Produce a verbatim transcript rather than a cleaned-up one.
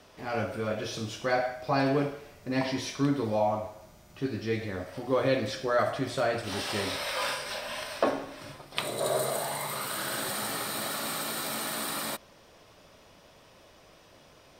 out of uh, just some scrap plywood and actually screwed the log to the jig here. We'll go ahead and square off two sides with this jig.